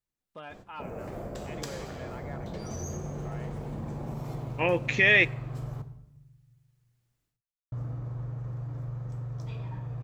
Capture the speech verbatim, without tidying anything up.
But I don't know. Anyway, man, I gotta go. All right. Okay.